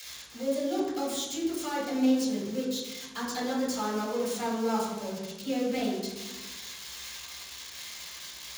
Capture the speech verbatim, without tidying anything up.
There's a look of stupefied amazement which, at another time, I would have found laughable. He obeyed.